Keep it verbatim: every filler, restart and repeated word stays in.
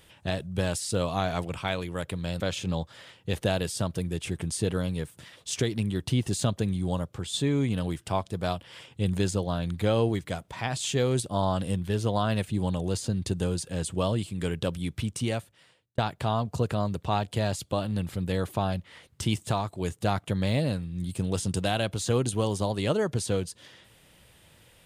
at best. So I, I would highly recommend professional if that is something that you're considering. If straightening your teeth is something you want to pursue, you know, we've talked about Invisalign Go. We've got past shows on Invisalign. If you want to listen to those as well, you can go to W P T F dot com, click on the podcast button, and from there find Teeth Talk with Doctor Mann, and you can listen to that episode as well as all the other episodes